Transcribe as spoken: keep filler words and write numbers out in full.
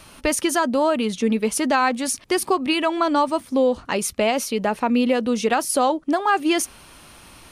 Pesquisadores de universidades descobriram uma nova flor. A espécie da família do girassol não havia